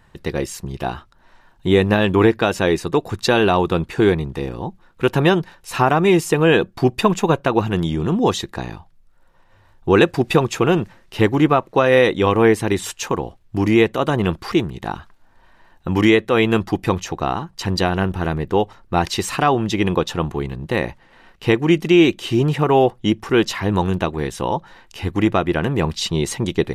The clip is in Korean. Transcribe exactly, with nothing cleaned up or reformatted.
때가 있습니다. 옛날 노랫가사에서도 곧잘 나오던 표현인데요. 그렇다면 사람의 일생을 부평초 같다고 하는 이유는 무엇일까요? 원래 부평초는 개구리밥과의 여러 해살이 수초로 물 위에 떠다니는 풀입니다. 물 위에 떠있는 부평초가 잔잔한 바람에도 마치 살아 움직이는 것처럼 보이는데 개구리들이 긴 혀로 이 풀을 잘 먹는다고 해서 개구리밥이라는 명칭이 생기게 된